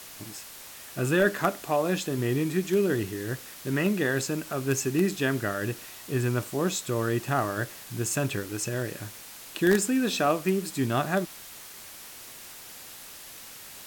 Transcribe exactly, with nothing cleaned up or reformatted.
As they are cut, polished, and made into jewelry here, the main garrison of the city's gem guard is in the four-story tower at the center of this area. Curiously, the Shadow Thieves do not have